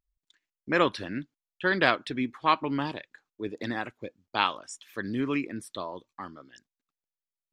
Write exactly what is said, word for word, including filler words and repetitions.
Middleton turned out to be problematic with inadequate ballast for newly installed armament.